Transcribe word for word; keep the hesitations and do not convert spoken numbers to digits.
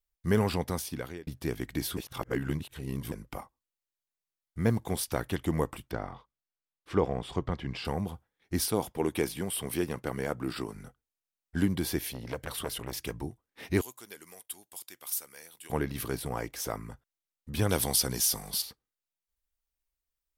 mélangeant ainsi la réalité avec des souvenirs trapahuloniques et ne viennent pas. Même constat quelques mois plus tard. Florence repeint une chambre et sort pour l'occasion son vieil imperméable jaune. L'une de ses filles l'aperçoit sur l'escabeau et reconnaît le manteau porté par sa mère durant les livraisons à Exham, bien avant sa naissance.